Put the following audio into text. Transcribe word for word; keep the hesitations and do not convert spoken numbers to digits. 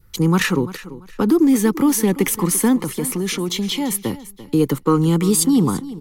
маршрут. Подобные запросы от экскурсантов я слышу очень часто, и это вполне объяснимо.